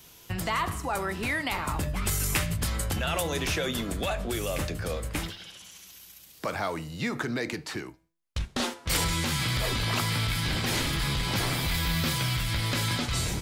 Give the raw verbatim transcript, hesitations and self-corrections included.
And that's why we're here now. Not only to show you what we love to cook, but how you can make it too.